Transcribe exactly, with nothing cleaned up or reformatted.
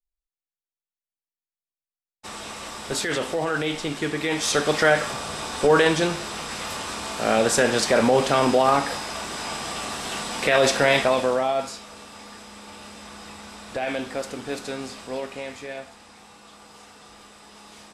This here is a four hundred eighteen cubic inch Circle Track Ford engine. Uh, this engine's got a Motown block, Callie's crank, Oliver rods, Diamond custom pistons, roller camshaft.